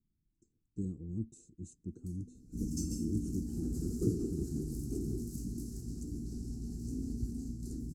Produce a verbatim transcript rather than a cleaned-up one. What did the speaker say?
Der Ort ist bekannt für große Touristen.